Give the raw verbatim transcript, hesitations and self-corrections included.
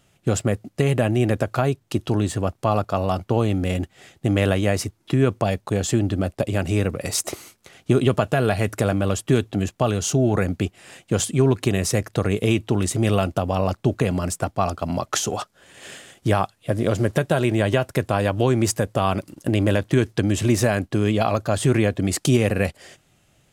Jos me tehdään niin, että kaikki tulisivat palkallaan toimeen, niin meillä jäisi työpaikkoja syntymättä ihan hirveästi. Jopa tällä hetkellä meillä olisi työttömyys paljon suurempi, jos julkinen sektori ei tulisi millään tavalla tukemaan sitä palkanmaksua. Ja, ja jos me tätä linjaa jatketaan ja voimistetaan, niin meillä työttömyys lisääntyy ja alkaa syrjäytymiskierre.